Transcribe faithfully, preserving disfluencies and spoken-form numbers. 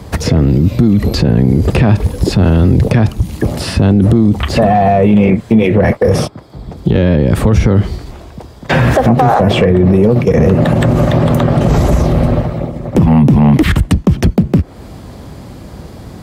and boot and cat and cat and boot. Uh, you need you need practice. Yeah, yeah, for sure. Don't be frustrated, you'll get it.